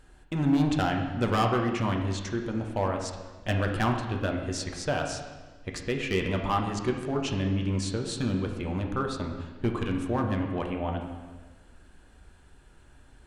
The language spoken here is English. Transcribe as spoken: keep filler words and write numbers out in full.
In the meantime, the robber rejoined his troop in the forest, and recounted to them his success, expatiating upon his good fortune in meeting so soon with the only person who could inform him of what he wanted.